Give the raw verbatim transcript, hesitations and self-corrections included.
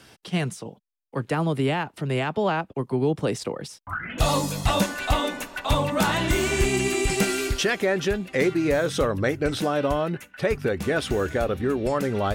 cancel, or download the app from the Apple App or Google Play stores. Oh, oh, oh, O'Reilly! Check engine, A B S, or maintenance light on? Take the guesswork out of your warning light